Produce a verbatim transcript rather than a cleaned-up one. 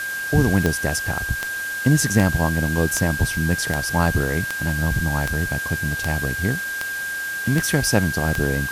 or the Windows desktop. In this example, I'm going to load samples from Mixcraft's library, and I'm going to open the library by clicking the tab right here. In Mixcraft seven's library,